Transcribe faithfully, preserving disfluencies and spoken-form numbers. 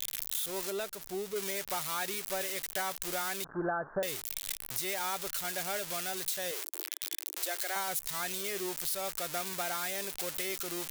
सोगलक पूब में पहाड़ी पर एकटा पुरान किला छै जे आब खंडहर बनल छै, जकरा स्थानीय रूप सँ कदम्बारायण कोटेक रूप